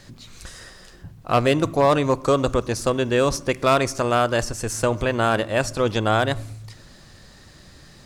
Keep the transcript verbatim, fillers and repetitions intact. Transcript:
Havendo quórum invocando a proteção de Deus, declaro instalada essa sessão plenária extraordinária